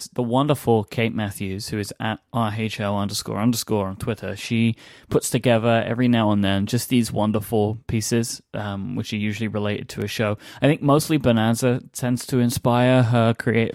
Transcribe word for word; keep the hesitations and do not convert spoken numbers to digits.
the wonderful Kate Matthews, who is at R H L underscore underscore on Twitter, she puts together every now and then just these wonderful pieces, um, which are usually related to a show. I think mostly Bonanza tends to inspire her create